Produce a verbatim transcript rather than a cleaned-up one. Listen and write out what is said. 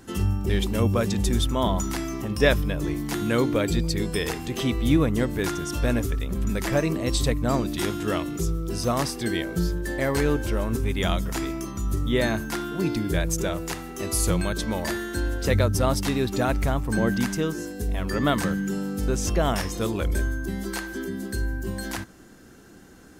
There's no budget too small, and definitely no budget too big to keep you and your business benefiting from the cutting-edge technology of drones. Zaw Studios, aerial drone videography. Yeah, we do that stuff, and so much more. Check out zaw studios dot com for more details, and remember, the sky's the limit.